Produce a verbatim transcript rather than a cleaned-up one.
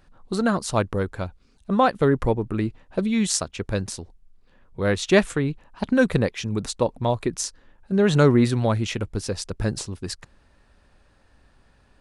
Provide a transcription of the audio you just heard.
was an outside broker and might very probably have used such a pencil, whereas Geoffrey had no connection with the stock markets, and there is no reason why he should have possessed a pencil of this kind.